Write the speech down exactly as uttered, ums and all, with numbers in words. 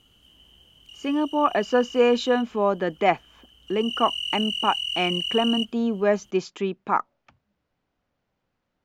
Singapore Association for the Deaf, Lengkok Empat and Clementi West Distripark.